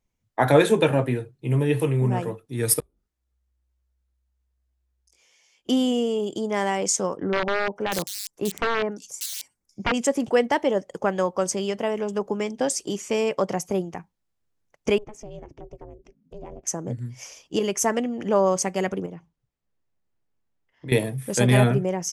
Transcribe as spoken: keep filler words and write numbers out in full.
Acabé súper rápido y no me dijo ningún Vaya. error y ya está. Y, y nada, eso. Luego, claro, hice, te he dicho cincuenta, pero cuando conseguí otra vez los documentos hice otras treinta. treinta seguidas prácticamente. Y ya el examen. Ujú. Y el examen lo saqué a la primera. Bien, Lo saqué a la genial. primera.